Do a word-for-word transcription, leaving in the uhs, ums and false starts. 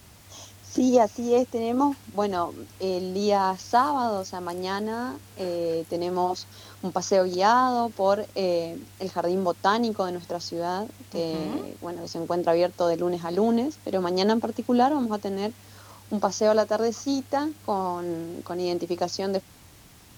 Sí, así es. Tenemos, bueno, el día sábado, o sea, mañana, eh, tenemos un paseo guiado por eh, el Jardín Botánico de nuestra ciudad, que, uh-huh. bueno, se encuentra abierto de lunes a lunes, pero mañana en particular vamos a tener un paseo a la tardecita con, con identificación de